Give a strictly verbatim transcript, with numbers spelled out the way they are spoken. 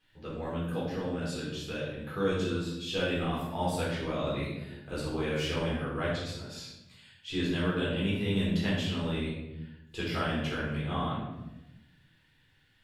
The Mormon cultural message that encourages shutting off all sexuality as a way of showing her righteousness. She has never done anything intentionally to try and turn me on.